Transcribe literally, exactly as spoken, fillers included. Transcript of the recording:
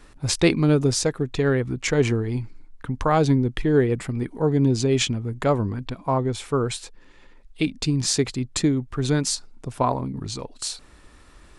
A statement of the Secretary of the Treasury, comprising the period from the organization of the government to August first, eighteen sixty-two, presents the following results.